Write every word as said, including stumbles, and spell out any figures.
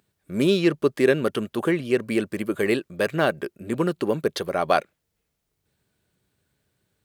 மீஈர்ப்புத்திறன் மற்றும் துகள் இயற்பியல் பிரிவுகளில் பெர்னார்டு நிபுணத்துவம் பெற்றவராவார்.